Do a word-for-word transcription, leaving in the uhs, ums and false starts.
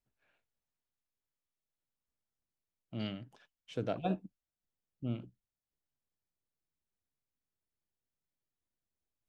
嗯，是的，那嗯。